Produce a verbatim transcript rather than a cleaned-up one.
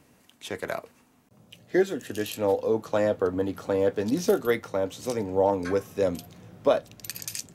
Check it out. Here's a traditional O-clamp or mini clamp, and these are great clamps. There's nothing wrong with them. But